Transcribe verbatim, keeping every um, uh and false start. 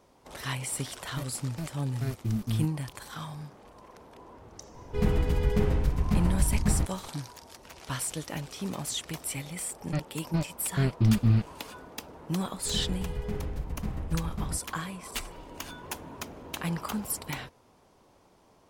dreißigtausend Tonnen Kindertraum. In nur sechs Wochen bastelt ein Team aus Spezialisten gegen die Zeit. Nur aus Schnee, nur aus Eis. Ein Kunstwerk.